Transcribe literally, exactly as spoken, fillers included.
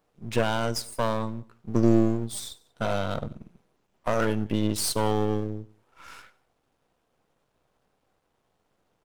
jazz, funk, blues, um, R and B, soul,